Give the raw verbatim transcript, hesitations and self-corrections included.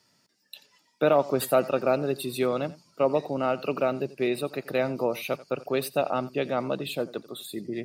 Però quest'altra grande decisione provoca un altro grande peso che crea angoscia per questa ampia gamma di scelte possibili.